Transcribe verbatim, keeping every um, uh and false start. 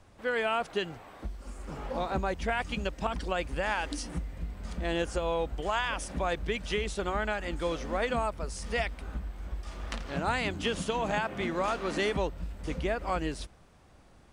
Very often, uh, am I tracking the puck like that? And it's a blast by big Jason Arnott and goes right off a stick. And I am just so happy Rod was able to get on his